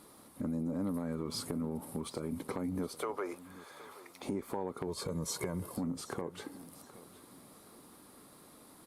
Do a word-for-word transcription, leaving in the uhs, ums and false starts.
and then the inner layer of the skin will, will stay clean. There'll still be hair follicles in the skin when it's cooked.